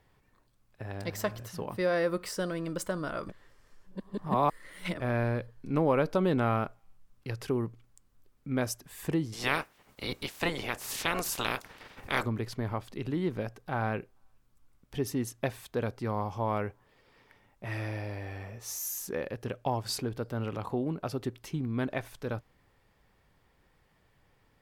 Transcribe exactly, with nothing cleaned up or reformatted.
Eh, Exakt, så. För jag är vuxen och ingen bestämmer över mig. Ja, eh, några av mina, jag tror, mest fria i, i frihetskänsla ögonblick som jag haft i livet är precis efter att jag har eh, ett, avslutat en relation. Alltså typ timmen efter att